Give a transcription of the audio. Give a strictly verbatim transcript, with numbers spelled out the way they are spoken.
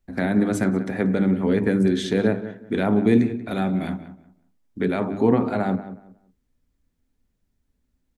كان عندي مثلا، كنت احب انا من هواياتي انزل الشارع، بيلعبوا بيلي العب معاهم، بيلعبوا كوره العب.